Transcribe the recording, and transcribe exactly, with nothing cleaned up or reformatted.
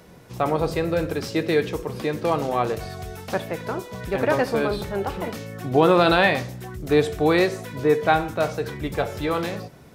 Estamos haciendo entre siete y ocho por ciento anuales. Perfecto. Yo Entonces, creo que es un buen porcentaje. Bueno, Danae, después de tantas explicaciones,